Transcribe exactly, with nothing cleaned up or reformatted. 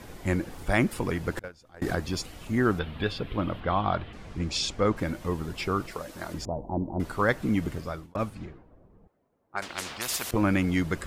And thankfully, because I, I just hear the discipline of God being spoken over the church right now. He's like, I'm, I'm correcting you because I love you. I'm, I'm disciplining you because